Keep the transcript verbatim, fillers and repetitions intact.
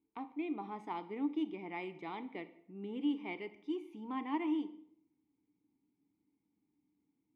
अपने महासागरों की गहराई जानकर मेरी हैरत की सीमा ना रही।